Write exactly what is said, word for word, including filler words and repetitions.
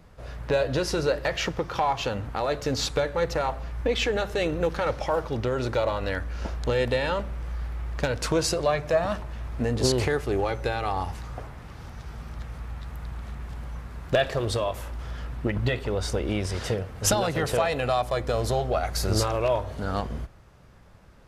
that just as an extra precaution, I like to inspect my towel, make sure nothing, no kind of particle dirt has got on there. Lay it down, kind of twist it like that, and then just mm. carefully wipe that off. That comes off ridiculously easy too. There's it's not like you're fighting it. it off like those old waxes. Not at all. No.